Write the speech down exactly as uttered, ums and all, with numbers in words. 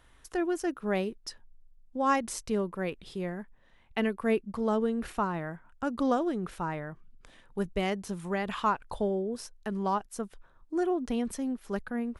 There was a grate, wide steel grate here, and a great glowing fire, a glowing fire, with beds of red-hot coals and lots of little dancing, flickering